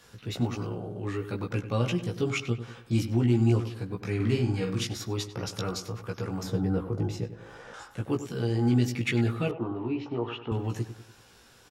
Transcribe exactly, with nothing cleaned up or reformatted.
То есть можно уже как бы предположить о том, что есть более мелкие как бы проявления необычных свойств пространства, в котором мы с вами находимся. Так вот, немецкий ученый Хартман выяснил, что вот эти